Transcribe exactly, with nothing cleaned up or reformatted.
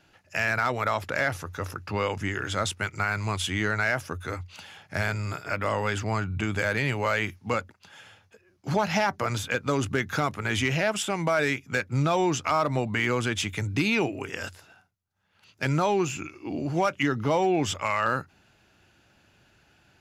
And I went off to Africa for twelve years. I spent nine months a year in Africa, and I'd always wanted to do that anyway. But what happens at those big companies, you have somebody that knows automobiles that you can deal with and knows what your goals are.